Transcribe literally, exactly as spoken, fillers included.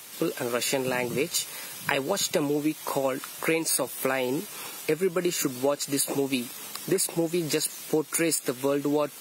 and Russian language. I watched a movie called Cranes of Flying. Everybody should watch this movie. This movie just portrays the World War